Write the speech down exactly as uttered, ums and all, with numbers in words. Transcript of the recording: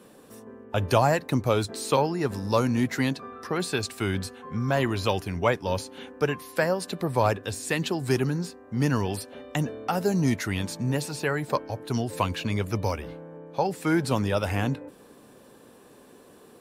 A diet composed solely of low-nutrient, processed foods may result in weight loss, but it fails to provide essential vitamins, minerals, and other nutrients necessary for optimal functioning of the body. Whole foods, on the other hand,